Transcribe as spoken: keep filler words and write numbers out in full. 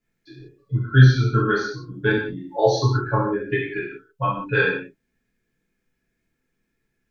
increases the risk of the baby also becoming addicted one day.